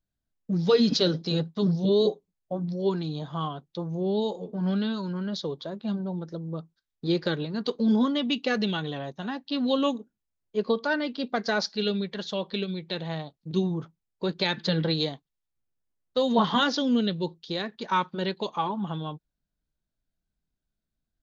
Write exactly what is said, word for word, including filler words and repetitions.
वही चलती है तो वो, वो नहीं है। हाँ तो वो उन्होंने उन्होंने सोचा कि हम लोग मतलब ये कर लेंगे, तो उन्होंने भी क्या दिमाग लगाया था ना कि वो लोग, एक होता है ना कि पचास किलोमीटर सौ किलोमीटर है दूर कोई कैब चल रही है, तो वहां से उन्होंने बुक किया कि आप मेरे को आओ, हम